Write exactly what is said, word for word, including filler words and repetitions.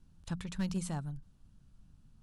Chapter twenty-seven.